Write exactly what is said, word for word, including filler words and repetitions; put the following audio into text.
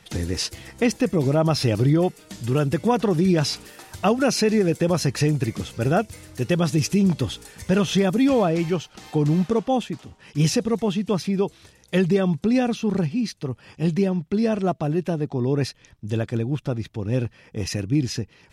ustedes. Este programa se abrió durante cuatro días a una serie de temas excéntricos, ¿verdad? De temas distintos, pero se abrió a ellos con un propósito. Y ese propósito ha sido el de ampliar su registro, el de ampliar la paleta de colores de la que le gusta disponer, eh, servirse